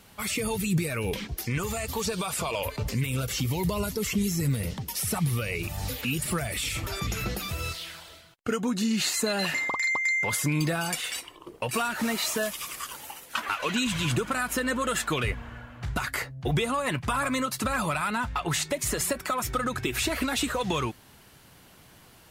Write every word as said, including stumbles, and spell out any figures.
Vašeho výběru. Nové koze Buffalo. Nejlepší volba letošní zimy. Subway. Eat fresh. Probudíš se, posnídáš, opláchneš se a odjíždíš do práce nebo do školy. Tak, uběhlo jen pár minut tvého rána a už teď se setkal s produkty všech našich oborů.